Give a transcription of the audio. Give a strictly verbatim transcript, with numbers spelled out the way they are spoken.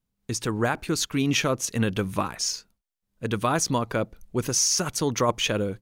is to wrap your screenshots in a device. A device mockup with a subtle drop shadow